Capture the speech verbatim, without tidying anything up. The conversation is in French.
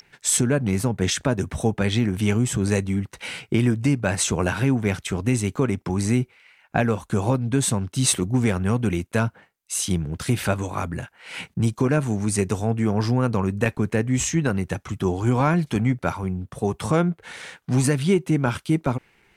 cela ne les empêche pas de propager le virus aux adultes et le débat sur la réouverture des écoles est posé alors que Ron DeSantis, le gouverneur de l'État, s'y est montré favorable. Nicolas, vous vous êtes rendu en juin dans le Dakota du Sud, un État plutôt rural tenu par une pro-Trump. Vous aviez été marqué par